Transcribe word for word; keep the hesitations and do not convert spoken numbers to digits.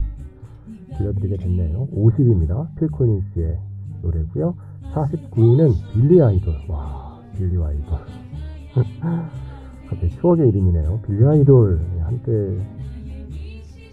들려드리게 됐네요. 오십 위입니다. 필 콜린스의 노래고요. 사십구 위는 빌리 아이돌. 와, 빌리 아이돌. 갑자기 추억의 이름이네요. 빌리 아이돌. 한때